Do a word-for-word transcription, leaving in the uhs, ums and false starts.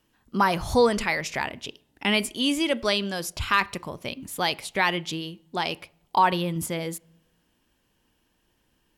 my whole entire strategy. And it's easy to blame those tactical things like strategy, like audiences.